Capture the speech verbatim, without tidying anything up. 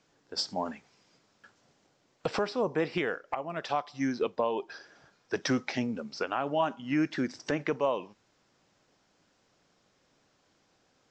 this morning. The first little bit here, I want to talk to you about the two kingdoms, and I want you to think about